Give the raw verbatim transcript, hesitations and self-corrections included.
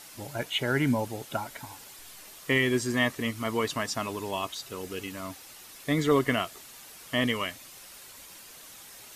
at charity mobile dot com. Hey, this is Anthony. My voice might sound a little off still, but you know, things are looking up. Anyway.